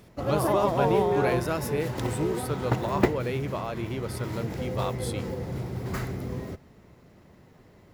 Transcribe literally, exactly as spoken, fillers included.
غزوہ بنی قریظہ سے حضور صلی اللہ علیہ وآلہ وسلم کی واپسی۔